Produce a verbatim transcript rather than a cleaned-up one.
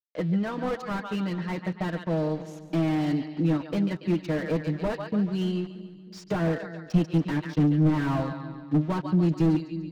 no more talking in hypotheticals and, you know, in the future. It's what can we start taking action now? What can we do